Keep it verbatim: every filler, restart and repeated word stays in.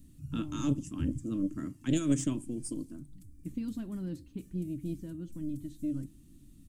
Uh, I'll be fine, because I'm a pro. I do have a short full sword, though. It feels like one of those kit PvP servers when you just do, like,